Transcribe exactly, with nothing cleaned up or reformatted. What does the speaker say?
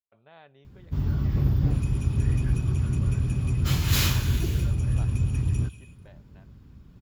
ก่อนหน้านี้ก็ยังคิดแบบนั้น